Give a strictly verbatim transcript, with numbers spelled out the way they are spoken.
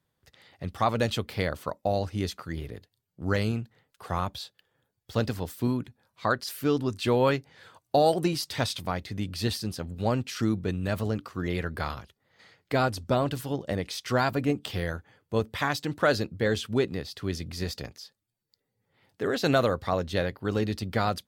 and providential care for all he has created. Rain, crops, plentiful food, hearts filled with joy, all these testify to the existence of one true benevolent Creator God. God's bountiful and extravagant care, both past and present, bears witness to his existence. There is another apologetic related to God's